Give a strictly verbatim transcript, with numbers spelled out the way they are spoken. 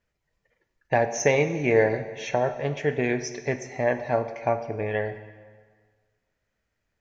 That same year, Sharp introduced its handheld calculator.